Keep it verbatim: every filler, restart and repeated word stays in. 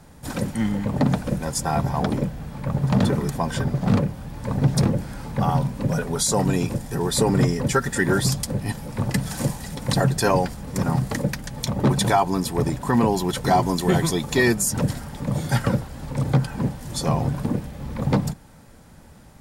Mm-hmm. That's not how we typically function. Um, but with so many, there were so many trick-or-treaters, it's hard to tell, you know, which goblins were the criminals, which goblins were actually kids. So